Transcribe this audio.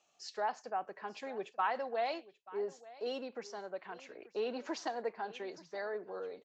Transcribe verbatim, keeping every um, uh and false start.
stressed about the country, which by the way, is eighty percent of the country. eighty percent of the country is very worried